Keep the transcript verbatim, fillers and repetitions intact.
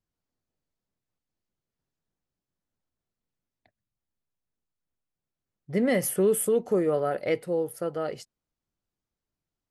Değil mi? Sulu sulu koyuyorlar et olsa da işte.